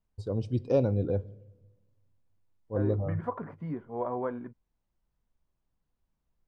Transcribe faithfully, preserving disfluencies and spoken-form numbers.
يعني مش بيتقانى من الاخر آه، مش ولا؟ بيفكر كتير، هو هو اللي